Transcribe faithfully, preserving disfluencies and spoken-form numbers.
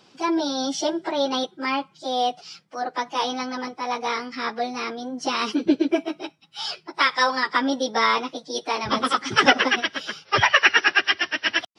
kami, syempre, night market, puro pagkain lang naman talaga ang habol namin dyan. Matakaw nga kami, diba? Nakikita naman sa katawan.